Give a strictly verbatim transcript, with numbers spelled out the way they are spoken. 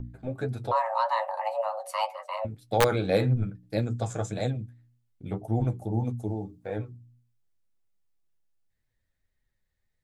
ممكن تطور الوضع الأولاني موجود ساعتها، فاهم؟ تطور العلم، تعمل طفرة في العلم لقرون القرون القرون، فاهم؟